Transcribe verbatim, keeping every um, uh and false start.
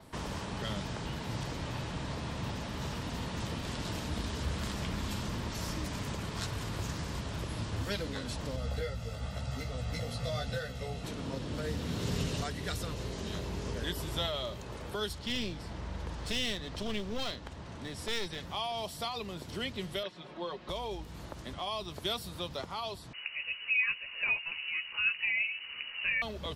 Okay. Really, we're gonna start there, but we gonna we gonna start there and go to the other page. Oh, you got something? Yeah. Okay. This is uh First Kings ten and twenty-one, and it says, "And all Solomon's drinking vessels were of gold, and all the vessels of the house of